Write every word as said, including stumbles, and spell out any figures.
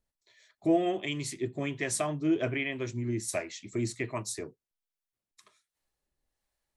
com a, com a intenção de abrir em dois mil e seis, e foi isso que aconteceu.